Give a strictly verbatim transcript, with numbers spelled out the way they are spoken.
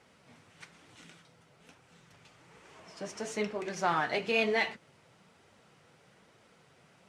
It's just a simple design. Again, that